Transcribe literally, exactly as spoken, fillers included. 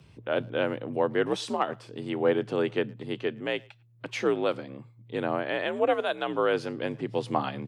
I, I mean, Warbeard was smart. He waited till he could he could make a true living, you know, and, and whatever that number is in, in people's mind.